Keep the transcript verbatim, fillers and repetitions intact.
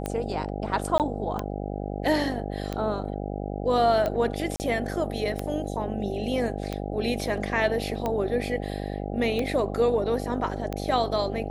其实也也还凑合。嗯，我我之前特别疯狂迷恋武力全开的时候，我就是每一首歌我都想把它跳到那